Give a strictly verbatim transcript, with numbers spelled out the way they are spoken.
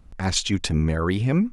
asked you to marry him?